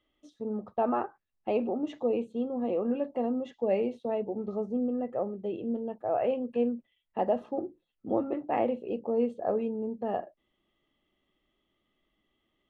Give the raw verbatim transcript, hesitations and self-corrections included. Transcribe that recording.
في المجتمع هيبقوا مش كويسين، وهيقولوا لك كلام مش كويس، وهيبقوا متغاظين منك او متضايقين منك او ايا كان هدفهم. المهم انت عارف ايه كويس قوي ان انت